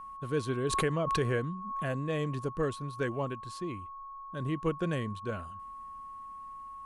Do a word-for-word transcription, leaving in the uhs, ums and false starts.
The visitors came up to him and named the persons they wanted to see, and he put the names down.